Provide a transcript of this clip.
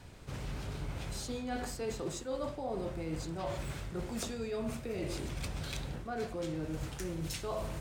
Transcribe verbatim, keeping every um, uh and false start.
新約聖書後ろの方のページのろくじゅうよんページ、マルコによる福音書